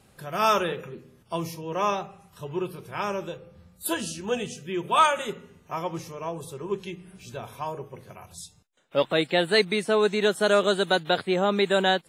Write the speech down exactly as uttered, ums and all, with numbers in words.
قرار یې کړئ او شورا خبرو ته تیاره ده څه ژمنې چې دوی غواړي هغه به شورا ورسره وکړي چې دا خاوره پر قرار شي. حقوق کرزی بی سعودی را سر آغاز بدبختی ها می داند